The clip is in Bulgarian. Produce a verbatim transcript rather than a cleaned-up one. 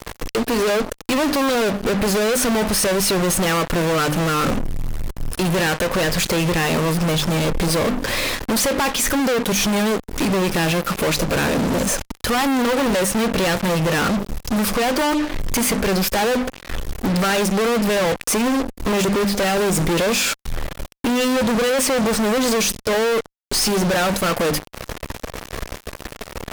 епизод, името на епизода само по себе си обяснява правилата на играта, която ще играя в днешния епизод, но все пак искам да уточня и да ви кажа какво ще правим днес. Това е много лесна и приятна игра, в която ти се предоставят два избора, две опции, между които трябва да избираш и е добре да се обосновиш защо си избрал това, което